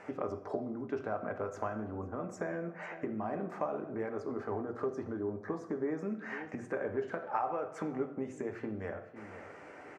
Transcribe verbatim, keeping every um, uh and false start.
Also pro Minute sterben etwa zwei Millionen Hirnzellen. In meinem Fall wären es ungefähr hundertvierzig Millionen plus gewesen, die es da erwischt hat, aber zum Glück nicht sehr viel mehr.